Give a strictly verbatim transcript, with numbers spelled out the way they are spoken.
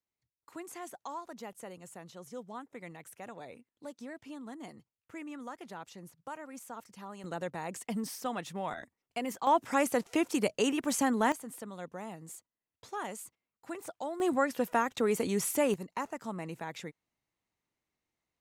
Quince has all the jet-setting essentials you'll want for your next getaway, like European linen, premium luggage options, buttery soft Italian leather bags, and so much more. And is all priced at fifty to eighty percent less than similar brands. Plus, Quince only works with factories that use safe and ethical manufacturing.